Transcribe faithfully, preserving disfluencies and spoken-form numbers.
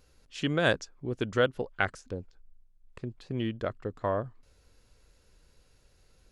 She met with a dreadful accident, continued Doctor Carr.